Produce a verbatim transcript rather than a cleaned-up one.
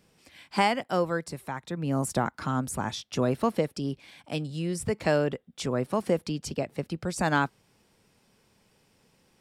Head over to factormeals.com slash joyful fifty and use the code joyful fifty to get fifty percent off.